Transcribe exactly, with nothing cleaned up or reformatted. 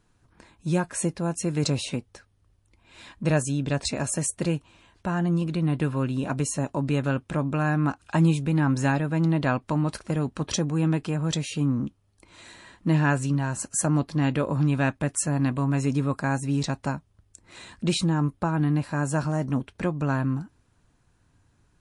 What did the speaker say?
Jak situaci vyřešit? Drazí bratři a sestry, Pán nikdy nedovolí, aby se objevil problém, aniž by nám zároveň nedal pomoc, kterou potřebujeme k jeho řešení. Nehází nás samotné do ohnivé pece nebo mezi divoká zvířata. Když nám Pán nechá zahlédnout problém,